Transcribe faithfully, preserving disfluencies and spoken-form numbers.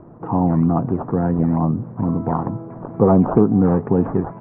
column, not just dragging on, on the bottom. But I'm certain there are places